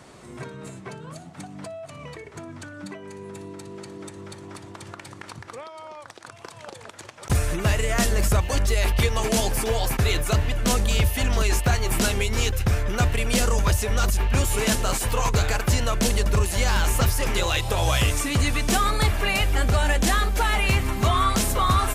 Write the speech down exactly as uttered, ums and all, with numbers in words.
На реальных событиях кино «Волк с Уолл-стрит» затмит многие фильмы и станет знаменит. На премьеру восемнадцать плюс, и это строго. Картина будет, друзья, совсем не лайтовой. Среди бетонных плит над городом парит волк с Уолл-стрит.